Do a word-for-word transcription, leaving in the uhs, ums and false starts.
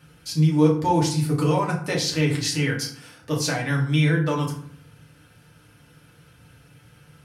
nieuwe positieve coronatests registreert. Dat zijn er meer dan het